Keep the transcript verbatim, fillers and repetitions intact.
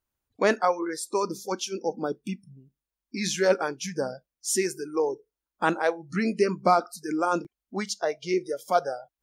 when I will restore the fortune of my people, Israel and Judah, says the Lord, and I will bring them back to the land which I gave their father,